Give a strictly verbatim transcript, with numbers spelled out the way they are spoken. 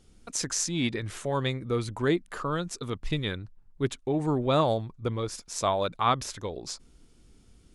not succeed in forming those great currents of opinion which overwhelm the most solid obstacles.